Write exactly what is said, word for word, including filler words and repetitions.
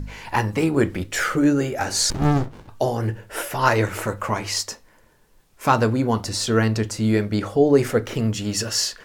and they would be truly as on fire for Christ. Father, we want to surrender to you and be holy for King Jesus.